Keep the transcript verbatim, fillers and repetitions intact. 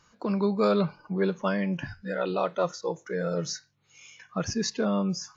On Google we'll find there are a lot of softwares or systems